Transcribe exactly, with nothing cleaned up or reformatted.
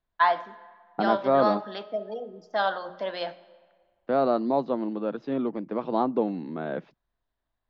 عادي. انا يقعدوا اللي هو فعلا كلية تربية ويشتغلوا التربية. فعلا معظم المدرسين اللي كنت باخد عندهم آه، في